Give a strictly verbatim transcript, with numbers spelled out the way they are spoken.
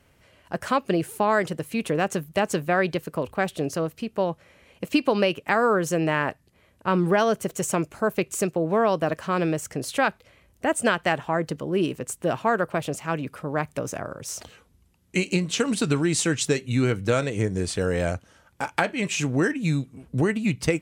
a company far into the future? That's a that's a very difficult question. So if people if people make errors in that um, relative to some perfect, simple world that economists construct, that's not that hard to believe. It's the harder question is how do you correct those errors? In terms of the research that you have done in this area, I'd be interested. Where do you where do you take